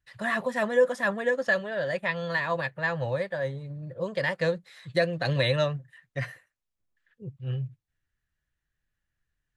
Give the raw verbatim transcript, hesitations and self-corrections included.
có đâu, có sao mấy đứa, có sao mấy đứa, có sao mấy đứa là lấy khăn lau mặt lau mũi rồi uống trà đá kiểu dân tận miệng luôn. Ừ.